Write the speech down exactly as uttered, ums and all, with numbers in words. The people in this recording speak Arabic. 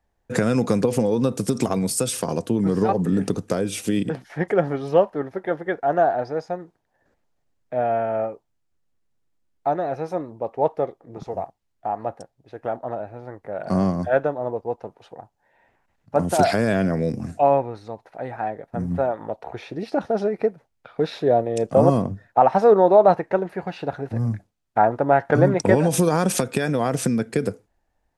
كمان وكان طرف الموضوع ده انت تطلع على المستشفى على طول من الرعب بالظبط. اللي انت كنت عايش فيه. الفكرة بالظبط، والفكرة فكرة أنا أساسا آه أنا أساسا بتوتر بسرعة عامة. بشكل عام أنا أساسا اه. كآدم أنا بتوتر بسرعة. اه في فأنت الحياة يعني عموما. اه بالظبط في أي حاجة، فأنت مم. ما تخشليش دخلة زي كده. خش يعني طالما اه. على حسب الموضوع اللي هتتكلم فيه، خش اه. دخلتك. يعني أنت ما اه هتكلمني هو كده. المفروض عارفك يعني وعارف انك كده.